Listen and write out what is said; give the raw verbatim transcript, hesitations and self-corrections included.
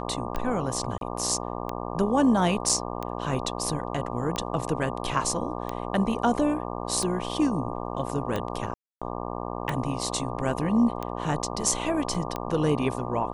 two perilous knights. The one knight hight Sir Edward of the Red Castle, and the other Sir Hugh of the Red Castle. And these two brethren had disherited the Lady of the Rock